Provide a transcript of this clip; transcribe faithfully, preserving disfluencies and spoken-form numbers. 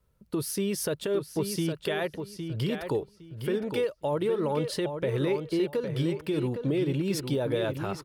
"To सी सच अ पुसीकैट" गीत को film के ऑडियो लॉन्च से पहले एकल गीत के रूप में रिलीज किया गया था।